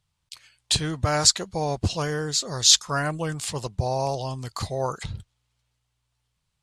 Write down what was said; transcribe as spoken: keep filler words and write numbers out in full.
Two basketball players are scrambling for the ball on the court.